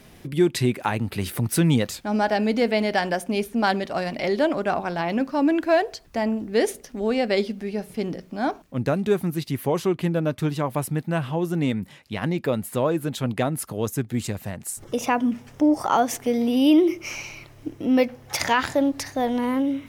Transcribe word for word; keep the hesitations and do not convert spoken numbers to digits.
Bibliothek eigentlich funktioniert. Nochmal, damit ihr, wenn ihr dann das nächste Mal mit euren Eltern oder auch alleine kommen könnt, dann wisst, wo ihr welche Bücher findet, ne? Und dann dürfen sich die Vorschulkinder natürlich auch was mit nach Hause nehmen. Jannik und Zoe sind schon ganz große Bücherfans. Ich habe ein Buch ausgeliehen mit Drachen drinnen.